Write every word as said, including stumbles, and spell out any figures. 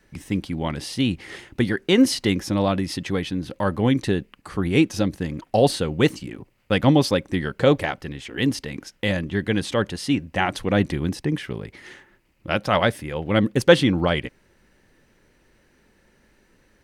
you think you want to see. But your instincts in a lot of these situations are going to create something also with you. Like almost like your co-captain is your instincts, and you're going to start to see that's what I do instinctually. That's how I feel when I'm, especially in writing.